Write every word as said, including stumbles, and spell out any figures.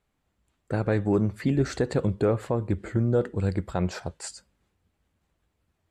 Dabei wurden viele Städte und Dörfer geplündert oder gebrandschatzt.